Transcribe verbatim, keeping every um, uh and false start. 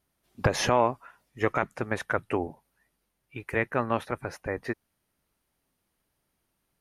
D'açò jo capte més que tu, i crec que el nostre festeig és